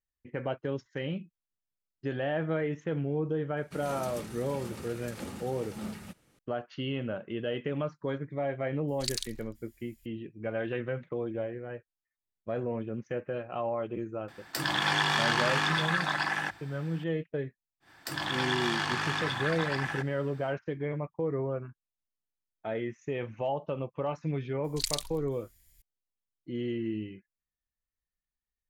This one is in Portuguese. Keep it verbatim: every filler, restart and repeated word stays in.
E você bateu cem de level, aí você muda e vai pra Gold, por exemplo, ouro, platina. E daí tem umas coisas que vai, vai no longe, assim, tem umas coisas que, que a galera já inventou já e vai, vai longe. Eu não sei até a ordem exata. Mas é esse mesmo, esse mesmo jeito aí. E, e se você ganha, em primeiro lugar, você ganha uma coroa, né? Aí você volta no próximo jogo com a coroa. E